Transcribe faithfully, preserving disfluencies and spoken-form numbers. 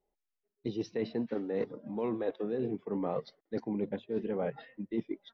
Existeixen també molts mètodes informals de comunicació de treballs científics.